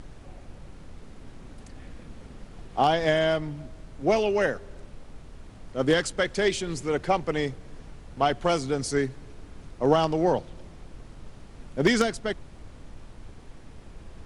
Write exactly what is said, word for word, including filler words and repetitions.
I am well aware of the expectations that accompany my presidency around the world. And these expectations